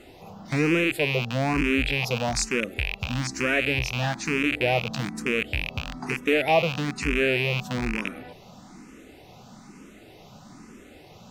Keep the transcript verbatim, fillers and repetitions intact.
Hailing from the warm regions of Australia, these dragons naturally gravitate toward you if they're out of their terrarium for a while.